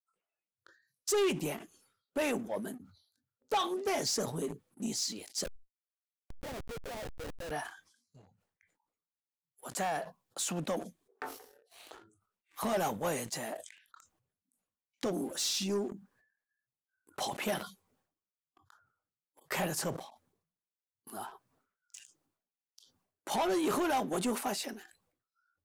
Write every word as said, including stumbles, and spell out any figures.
这一点被我们当代社会历史也证明了。我在苏东，后来我也在东西欧跑遍了，我开着车跑啊，跑了以后呢，我就发现了